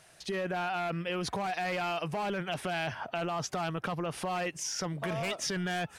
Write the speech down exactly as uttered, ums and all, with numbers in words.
Yeah, that um, it was quite a uh, violent affair uh, last time. A couple of fights, some good uh, hits in there.